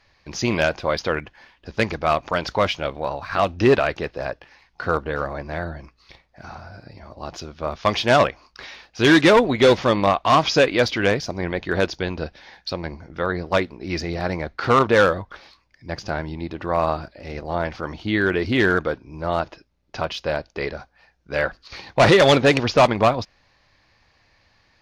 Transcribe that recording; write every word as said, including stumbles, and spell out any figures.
and seen that until I started to think about Brent's question of, well, how did I get that curved arrow in there? And uh, you know, lots of uh, functionality. So there you go. We go from uh, offset yesterday, something to make your head spin, to something very light and easy, adding a curved arrow. Next time you need to draw a line from here to here, but not touch that data there. Well, hey, I want to thank you for stopping by.